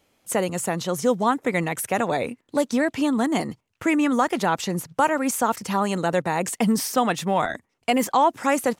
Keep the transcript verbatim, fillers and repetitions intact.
Setting essentials you'll want for your next getaway, like European linen, premium luggage options, buttery soft Italian leather bags, and so much more. And is all priced at